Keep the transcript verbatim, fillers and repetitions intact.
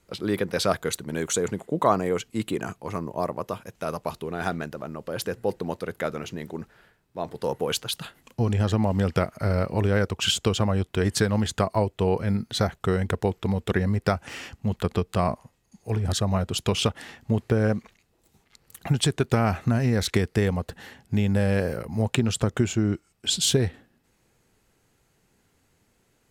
liikenteen sähköistyminen yksi, jos niin kukaan ei olisi ikinä osannut arvata, että tämä tapahtuu näin hämmentävän nopeasti, että polttomoottorit käytännössä niin kuin vaan putoaa pois tästä. Olen ihan samaa mieltä. Äh, oli ajatuksissa tuo sama juttu, ja itse en omista autoa, en sähköä enkä polttomoottoria mitä, mutta tota, oli ihan sama ajatus tuossa. Mutta äh, nyt sitten tämä, nämä E S G-teemat, niin äh, mua kiinnostaa kysyä se,